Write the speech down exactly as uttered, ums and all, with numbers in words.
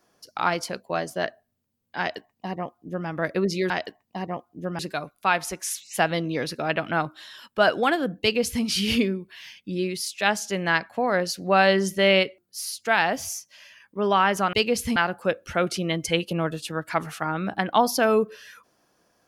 I took was that I, I don't remember. It was years, I, I don't remember ago, five, six, seven years ago. I don't know. But one of the biggest things you, you stressed in that course was that stress relies on biggest thing, adequate protein intake in order to recover from, and also